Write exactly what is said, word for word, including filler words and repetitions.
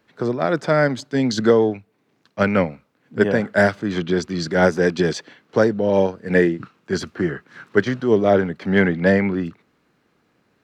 Because a lot of times things go unknown. They yeah. think athletes are just these guys that just play ball and they disappear. But you do a lot in the community, namely